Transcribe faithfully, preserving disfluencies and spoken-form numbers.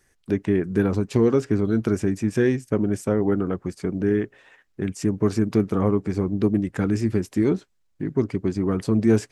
de que de las ocho horas que son entre seis y seis, también está, bueno, la cuestión de el cien por ciento del trabajo, lo que son dominicales y festivos, ¿sí? Porque pues igual son días